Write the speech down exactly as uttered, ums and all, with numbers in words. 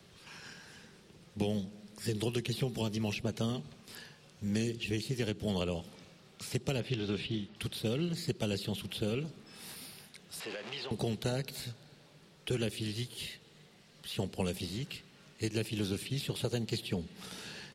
Bon, c'est une drôle de question pour un dimanche matin, mais je vais essayer d'y répondre alors. C'est pas la philosophie toute seule, c'est pas la science toute seule, c'est la mise en contact de la physique, si on prend la physique, et de la philosophie sur certaines questions.